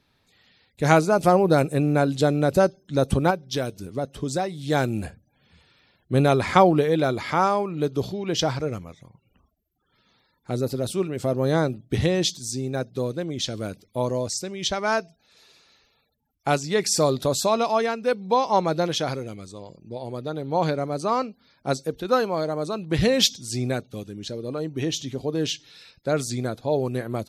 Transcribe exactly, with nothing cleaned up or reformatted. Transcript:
که حضرت فرمودن ان الجنت لتنجد و تزین من الحول الى الحول لدخول شهر رمضان. حضرت رسول میفرمایند بهشت زینت داده می شود، آراسته می شود از یک سال تا سال آینده با آمدن شهر رمضان. با آمدن ماه رمضان، از ابتدای ماه رمضان بهشت زینت داده می شود. حالا این بهشتی که خودش در زینت ها و نعمت